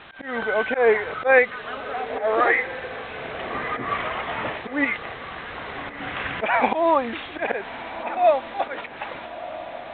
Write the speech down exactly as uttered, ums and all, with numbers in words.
Okay, thanks. All right. Sweet. Holy shit. Oh, fuck.